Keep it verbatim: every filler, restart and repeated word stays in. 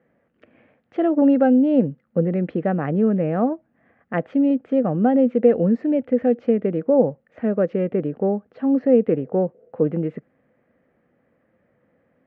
칠오공이 번님, 오늘은 비가 많이 오네요. 아침 일찍 엄마네 집에 온수매트 설치해드리고 설거지해드리고 청소해드리고 골든디스크